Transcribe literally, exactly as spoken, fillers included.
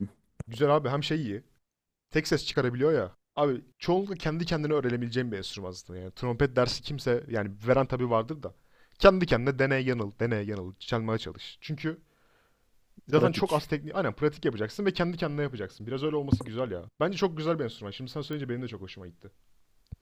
Güzel abi, hem şey iyi. Tek ses çıkarabiliyor ya. Abi çoğunlukla kendi kendine öğrenebileceğim bir enstrüman aslında. Yani trompet dersi kimse, yani veren tabii vardır da. Kendi kendine deney yanıl, deney yanıl, çalmaya çalış. Çünkü zaten çok az Pratik. teknik, aynen pratik yapacaksın ve kendi kendine yapacaksın. Biraz öyle olması güzel ya. Bence çok güzel bir enstrüman. Şimdi sen söyleyince benim de çok hoşuma gitti.